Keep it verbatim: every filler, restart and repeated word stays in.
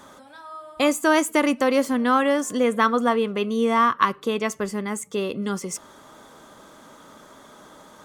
Esto es Territorios Sonoros. Les damos la bienvenida a aquellas personas que nos escuchan